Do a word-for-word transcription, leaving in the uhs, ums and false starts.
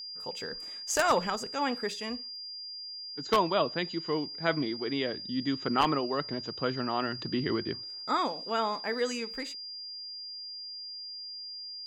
culture. So, how's it going, Christian? It's going well. Thank you for having me, Whitney. Uh, you do phenomenal work, and it's a pleasure and honor to be here with you. Oh, well, I really appreciate